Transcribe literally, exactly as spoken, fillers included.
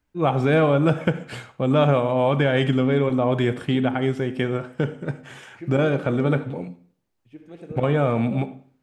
لحظة ولا ولا اقعدي عجل باين ولا اقعدي يا تخينة حاجة زي كده. شفت ده مشهد خلي بالك م- شفت مشهد وهي ميه بتعض م-